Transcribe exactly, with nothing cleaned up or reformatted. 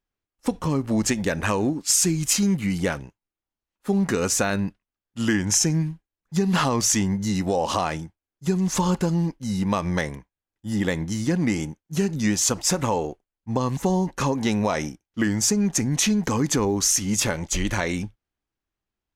覆蓋戶籍人口四千餘人。風格山孿星因孝善而和諧，因花燈而聞名。二零二一年一月十七號，萬科確認為孿星整村改造市場主體。